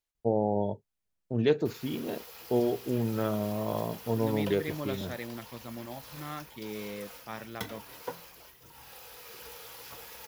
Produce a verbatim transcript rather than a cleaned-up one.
O un lieto fine o un o Secondo non me un lieto dovremmo fine? lasciare una cosa monotona che parla pro